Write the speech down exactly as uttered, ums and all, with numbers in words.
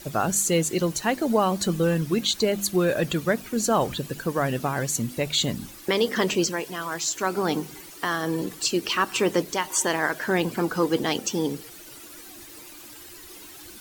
of us says it'll take a while to learn which deaths were a direct result of the coronavirus infection. Many countries right now are struggling um, to capture the deaths that are occurring from COVID nineteen.